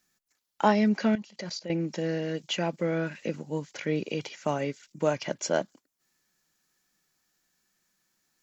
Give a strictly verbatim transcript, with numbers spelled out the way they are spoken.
I am currently testing the Jabra Evolve three eighty-five work headset.